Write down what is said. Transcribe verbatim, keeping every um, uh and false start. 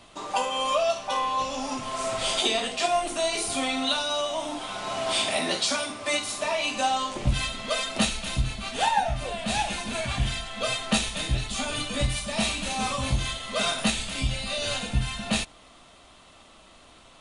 Yeah, the drums they swing low, and the trumpets they go. And the trumpets they go. Yeah.